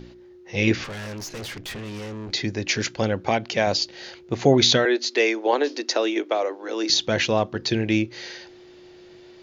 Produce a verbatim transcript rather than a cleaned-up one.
Hey friends, thanks for tuning in to the Church Planter Podcast. Before we started today, wanted to tell you about a really special opportunity